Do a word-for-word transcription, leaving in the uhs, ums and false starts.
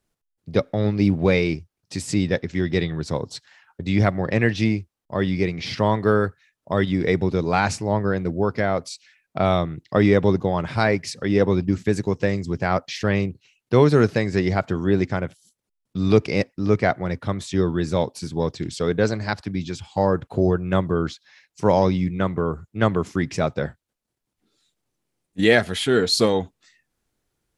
the only way to see that if you're getting results? Do you have more energy? Are you getting stronger? Are you able to last longer in the workouts? Um, are you able to go on hikes? Are you able to do physical things without strain? Those are the things that you have to really kind of look at, look at when it comes to your results as well too. So it doesn't have to be just hardcore numbers for all you number, number freaks out there. Yeah, for sure. So